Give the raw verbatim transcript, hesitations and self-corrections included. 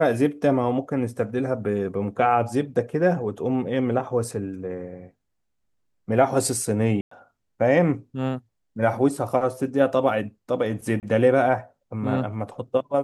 لا زبدة، ما هو ممكن نستبدلها ب- بمكعب زبدة كده، وتقوم ايه ملحوس ال ملحوس الصينية، فاهم؟ امم. ملحوسها خلاص، تديها طبقة طبقة زبدة ليه بقى؟ اما امم. اما تحطها